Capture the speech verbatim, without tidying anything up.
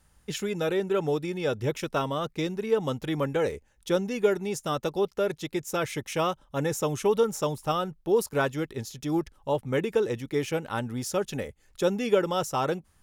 શ્રી નરેન્દ્ર મોદીની અધ્યક્ષતામાં કેન્દ્રીય મંત્રીમંડળે ચંદીગઢની સ્નાતકોત્તર ચિકિત્સા શિક્ષા અને સંશોધન સંસ્થાન post graduate institute of medical education and રિસર્ચને ચંદીગઢમાં Sarang